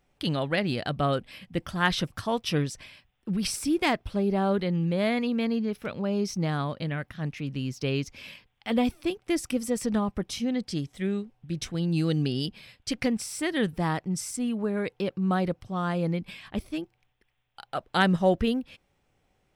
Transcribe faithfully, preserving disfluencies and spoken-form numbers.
already about the clash of cultures. We see that played out in many, many different ways now in our country these days. And I think this gives us an opportunity through Between You and Me to consider that and see where it might apply. And it, I think, uh, I'm hoping